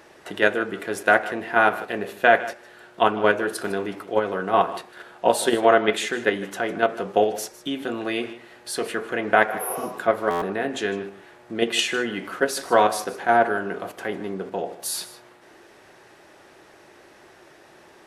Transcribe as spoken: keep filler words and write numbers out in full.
together, because that can have an effect on whether it's going to leak oil or not. Also, you want to make sure that you tighten up the bolts evenly. So if you're putting back a coolant cover on an engine, make sure you crisscross the pattern of tightening the bolts.